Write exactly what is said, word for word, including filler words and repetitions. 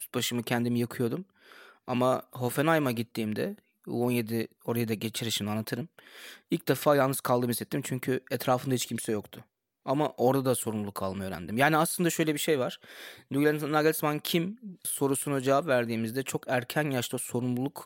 başımı kendim yakıyordum. Ama Hoffenheim'a gittiğimde U on yedi oraya da geçirişini anlatırım. İlk defa yalnız kaldığımı hissettim çünkü etrafında hiç kimse yoktu. Ama orada da sorumluluk almayı öğrendim. Yani aslında şöyle bir şey var. Julian Nagelsmann kim sorusuna cevap verdiğimizde çok erken yaşta sorumluluk